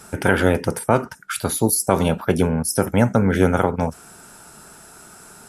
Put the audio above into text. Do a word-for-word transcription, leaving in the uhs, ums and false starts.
отражает тот факт, что Суд стал необходимым инструментом международного